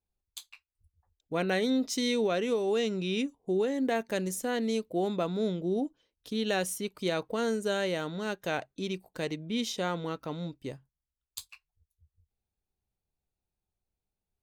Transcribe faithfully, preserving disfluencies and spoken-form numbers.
Wananchi walio wengi huenda kanisani kuomba Mungu kila siku ya kwanza ya mwaka ili kukaribisha mwaka mpya.